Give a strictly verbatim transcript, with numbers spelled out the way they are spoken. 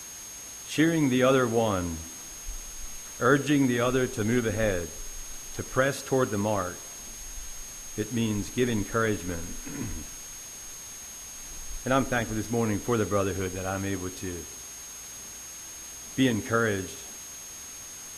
cheering the other one, urging the other to move ahead, to press toward the mark. It means give encouragement. And I'm thankful this morning for the brotherhood that I'm able to be encouraged